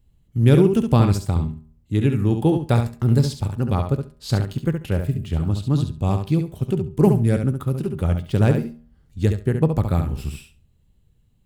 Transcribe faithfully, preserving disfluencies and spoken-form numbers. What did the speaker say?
مےٚ روٗد نہٕ پانس تام ییٚلہ لوٗکو تتھ اندس پکنہٕ باپت سڑکہ پیٹھ ٹریفک جامس منٛز باقیو کھۄتہٕ برٛونٛہہ نیرنہٕ خٲطرٕ گاڑِ چلاوِ یتھ پیٹھ بہٕ پکان اوسُس۔